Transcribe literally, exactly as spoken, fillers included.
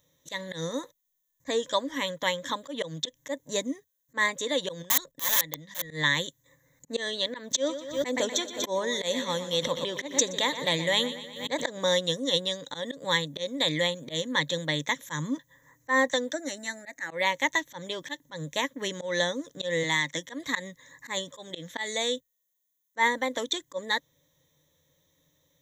chăng nữa, thì cũng hoàn toàn không có dùng chất kích dính, mà chỉ là dùng nước đã là định hình lại. Như những năm trước, ban tổ chức của lễ hội nghệ thuật điêu khắc trên cát Đài Loan đã từng mời những nghệ nhân ở nước ngoài đến Đài Loan để mà trưng bày tác phẩm. Và từng có nghệ nhân đã tạo ra các tác phẩm điêu khắc bằng cát quy mô lớn như là Tử Cấm Thành hay Cung điện Pha Lê. Và ban tổ chức cũng đã